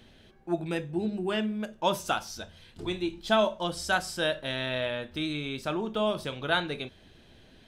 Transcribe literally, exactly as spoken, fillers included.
Ugmebumwem Ossas. Quindi ciao Ossas, eh, ti saluto, sei un grande che